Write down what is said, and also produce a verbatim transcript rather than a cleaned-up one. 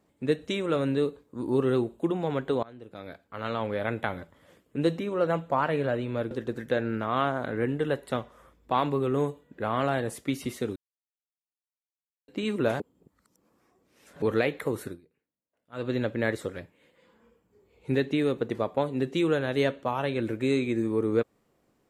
இந்த தீவில் வந்து ஒரு குடும்பம் மட்டும் வாழ்ந்துருக்காங்க, ஆனாலும் அவங்க இறந்துட்டாங்க. இந்த தீவில் தான் பாறைகள் அதிகமாக இருக்குது. கிட்டத்தட்ட நான் ரெண்டு லட்சம் பாம்புகளும் நாலாயிரம் ஸ்பீசிஸ் இருக்கு. தீவில் ஒரு லைட் ஹவுஸ் இருக்கு, அதை பற்றி நான் பின்னாடி சொல்கிறேன். இந்த தீவை பற்றி பார்ப்போம். இந்த தீவில் நிறைய பாறைகள் இருக்குது. இது ஒரு